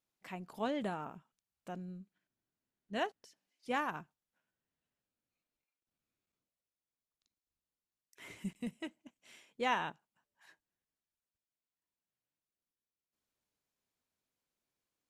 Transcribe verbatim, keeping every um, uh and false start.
kein Groll da. Dann, ne? Ja. Ja,